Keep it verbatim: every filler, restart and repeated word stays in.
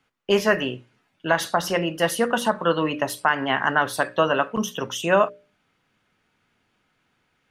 És a dir, l'especialització que s'ha produït a Espanya en el sector de la construcció...